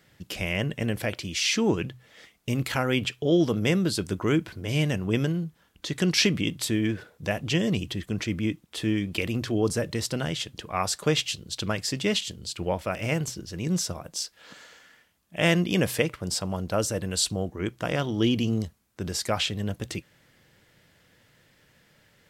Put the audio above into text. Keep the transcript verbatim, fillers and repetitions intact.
He can, and in fact he should, encourage all the members of the group, men and women, to contribute to that journey, to contribute to getting towards that destination, to ask questions, to make suggestions, to offer answers and insights. And in effect, when someone does that in a small group, they are leading the discussion in a particular